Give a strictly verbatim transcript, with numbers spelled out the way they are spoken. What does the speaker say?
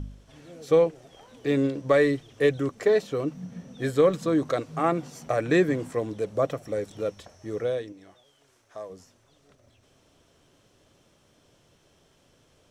So in, by education is also you can earn a living from the butterflies that you rear in your house.